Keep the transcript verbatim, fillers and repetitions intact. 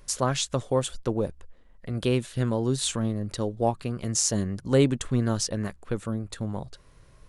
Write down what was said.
slashed the horse with the whip, and gave him a loose rein until walking and Send lay between us and that quivering tumult.